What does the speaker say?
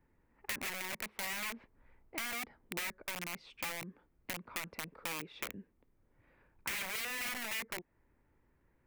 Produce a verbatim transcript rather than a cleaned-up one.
at my nine to five and work on my stream and content creation. I really want to work